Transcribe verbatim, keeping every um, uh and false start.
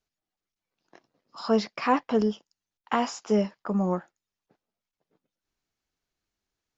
Chuir capaill easta go mór.